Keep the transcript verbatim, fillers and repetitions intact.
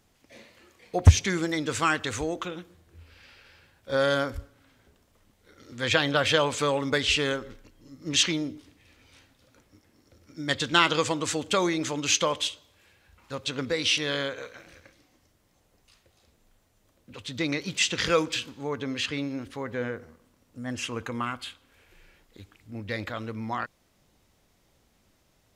opstuwen in de vaart der volkeren. Uh, we zijn daar zelf wel een beetje, misschien met het naderen van de voltooiing van de stad, dat er een beetje, dat de dingen iets te groot worden misschien voor de menselijke maat. Ik moet denken aan de markt.